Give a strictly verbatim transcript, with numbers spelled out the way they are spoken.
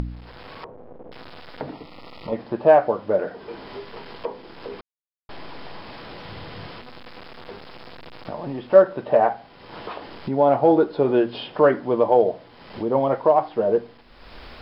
Makes the tap work better. Now when you start the tap, you want to hold it so that it's straight with the hole. We don't want to cross thread it.